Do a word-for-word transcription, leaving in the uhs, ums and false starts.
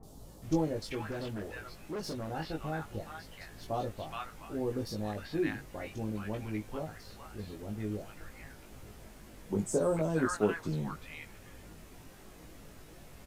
Join us for Denim Wars. Listen on Apple Podcasts, Spotify, or listen ad-free by joining Wondery Plus in the Wondery app. When Sarah and I was fourteen,